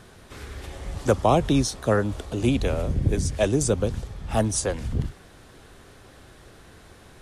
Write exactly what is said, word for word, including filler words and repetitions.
The party's current leader is Elisabeth Hansen.